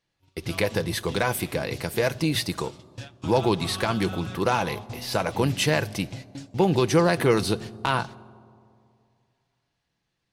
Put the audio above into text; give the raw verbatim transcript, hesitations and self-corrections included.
etichetta discografica e caffè artistico, luogo di scambio culturale e sala concerti, Bongo Joe Records ha